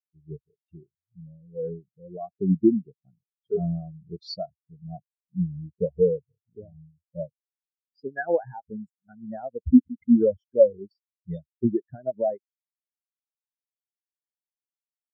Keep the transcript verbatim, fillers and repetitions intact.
with it too. You know, where, where a lot of them didn't get funded, sure. um, which sucks, and that, you know, you feel horrible. Yeah. Um, but so now what happens? I mean, now the P P P rush goes. Yeah. Is it kind of like